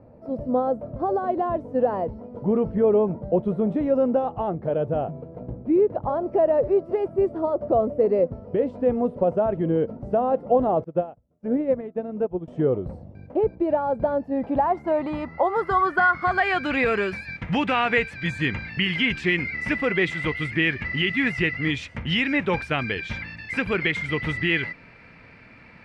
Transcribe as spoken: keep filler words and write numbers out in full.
Susmaz halaylar sürer. Grup Yorum otuzuncu yılında Ankara'da. Büyük Ankara ücretsiz halk konseri. beş Temmuz Pazar günü saat on altıda Sıhhiye Meydanı'nda buluşuyoruz. Hep bir ağızdan türküler söyleyip omuz omuza halaya duruyoruz. Bu davet bizim. Bilgi için sıfır beş otuz bir yedi yüz yetmiş yirmi doksan beş sıfır beş otuz bir